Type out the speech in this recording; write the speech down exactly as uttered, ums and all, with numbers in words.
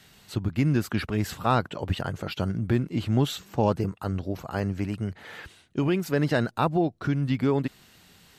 zu Beginn des Gesprächs fragt, ob ich einverstanden bin. Ich muss vor dem Anruf einwilligen. Übrigens, wenn ich ein Abo kündige und